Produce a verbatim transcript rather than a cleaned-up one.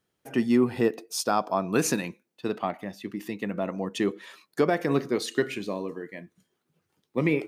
After you hit stop on listening to the podcast, you'll be thinking about it more too. Go back and look at those scriptures all over again. Let me